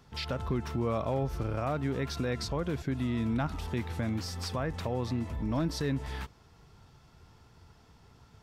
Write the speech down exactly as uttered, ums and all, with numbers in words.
Stadtkultur auf Radio X-Lax, heute für die Nachtfrequenz zweitausendneunzehn.